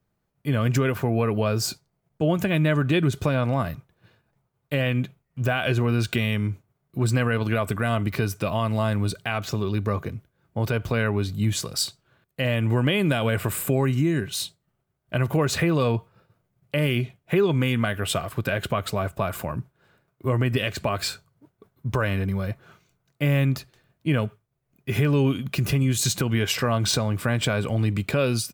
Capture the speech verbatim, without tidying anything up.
you know, enjoyed it for what it was. But one thing I never did was play online. And that is where this game was never able to get off the ground because the online was absolutely broken. Multiplayer was useless and remained that way for four years. And of course, Halo, A, Halo made Microsoft with the Xbox Live platform, or made the Xbox brand anyway. And, you know, Halo continues to still be a strong selling franchise only because